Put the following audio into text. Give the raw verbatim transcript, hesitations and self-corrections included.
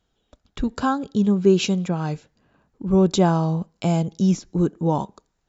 Tukang Innovation Drive Rochdale and Eastwood Walk